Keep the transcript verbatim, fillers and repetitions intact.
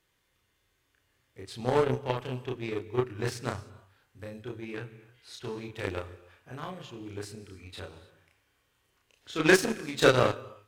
It's more important to be a good listener than to be a storyteller. And how much do we listen to each other? So listen to each other